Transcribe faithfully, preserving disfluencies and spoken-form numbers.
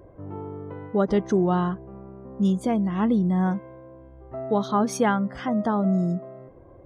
我的主啊，你在哪里呢？我好想看到你。